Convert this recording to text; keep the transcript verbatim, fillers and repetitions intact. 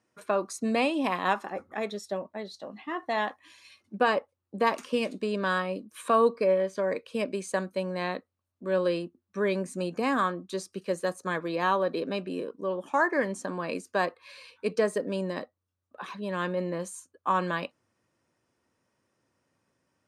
folks may have. I, I just don't, I just don't have that, but that can't be my focus, or it can't be something that really brings me down just because that's my reality. It may be a little harder in some ways, but it doesn't mean that, you know, I'm in this on my